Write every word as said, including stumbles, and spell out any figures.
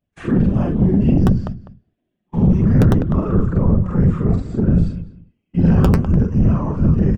Pray like you, Jesus. Holy Mary, Mother of God, pray for us sinners, now and at the hour of our death.